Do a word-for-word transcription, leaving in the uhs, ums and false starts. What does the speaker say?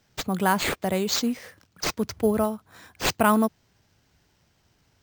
smo glas starejših, s podporo, s pravno